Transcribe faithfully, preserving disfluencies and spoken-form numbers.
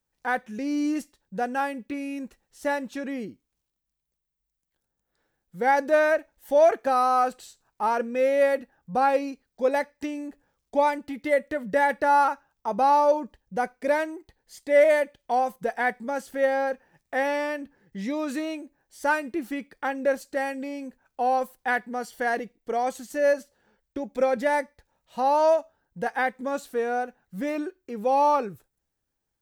at least the nineteenth century. Weather forecasts are made by collecting quantitative data about the current state of the atmosphere and using scientific understanding of atmospheric processes to project how the atmosphere will evolve.